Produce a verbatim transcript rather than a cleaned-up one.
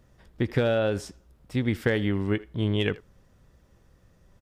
because to be fair, you re you need a